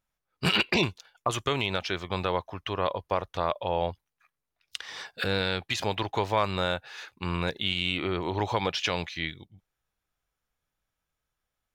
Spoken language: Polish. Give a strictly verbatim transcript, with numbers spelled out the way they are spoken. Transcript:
A zupełnie inaczej wyglądała kultura oparta o pismo drukowane i ruchome czcionki.